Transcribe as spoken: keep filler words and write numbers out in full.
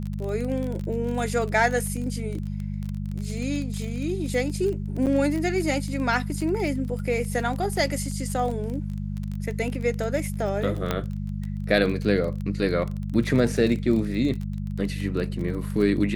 Foi um, uma jogada assim de, de, de gente muito inteligente, de marketing mesmo, porque você não consegue assistir só um, você tem que ver toda a história. Uhum. Cara, muito legal, muito legal. A última série que eu vi antes de Black Mirror foi o